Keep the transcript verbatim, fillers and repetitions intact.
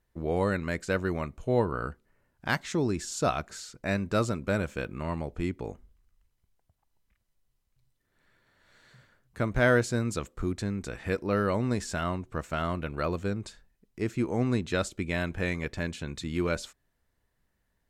war and makes everyone poorer, actually sucks and doesn't benefit normal people. Comparisons of Putin to Hitler only sound profound and relevant if you only just began paying attention to U S